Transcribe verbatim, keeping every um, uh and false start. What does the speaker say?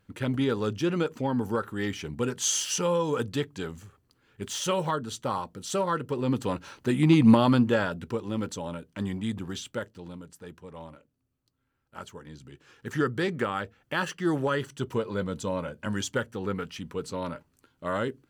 can be a legitimate form of recreation, but it's so addictive. It's so hard to stop. It's so hard to put limits on it that you need mom and dad to put limits on it, and you need to respect the limits they put on it. That's where it needs to be. If you're a big guy, ask your wife to put limits on it and respect the limits she puts on it. All right?